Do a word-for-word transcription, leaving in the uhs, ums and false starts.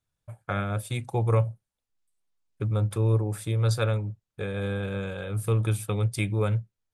آه، في كوبرا في المنتور، وفي مثلا آه، فولكس فاجون تيجوان.